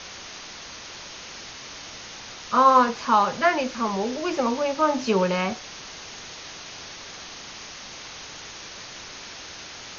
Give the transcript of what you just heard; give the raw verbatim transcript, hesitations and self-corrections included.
哦，炒，那你炒蘑菇为什么会放酒嘞？